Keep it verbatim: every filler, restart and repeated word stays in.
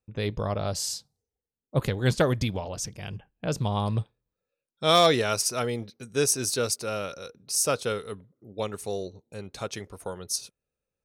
they brought us... Okay, we're going to start with Dee Wallace again as Mom. Oh, yes. I mean, this is just uh, such a, a wonderful and touching performance